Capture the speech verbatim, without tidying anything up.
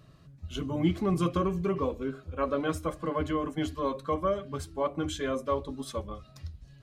Żeby uniknąć zatorów drogowych, Rada Miasta wprowadziła również dodatkowe, bezpłatne przejazdy autobusowe.